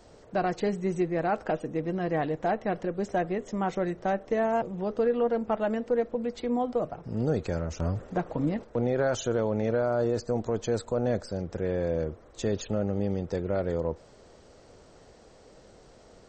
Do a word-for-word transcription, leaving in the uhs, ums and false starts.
Dar acest deziderat, ca să devină realitate, ar trebui să aveți majoritatea voturilor în Parlamentul Republicii Moldova. Nu e chiar așa. Dar cum e? Unirea și reunirea este un proces conex între ceea ce noi numim integrare europeană.